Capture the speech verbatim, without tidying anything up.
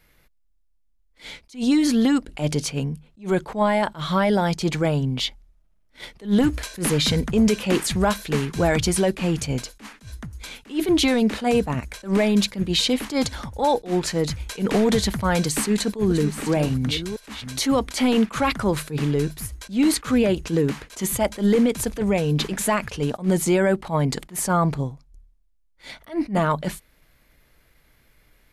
To use loop editing, you require a highlighted range. The loop position indicates roughly where it is located. Even during playback, the range can be shifted or altered in order to find a suitable loop range. To obtain crackle-free loops, use Create Loop to set the limits of the range exactly on the zero point of the sample. And now, if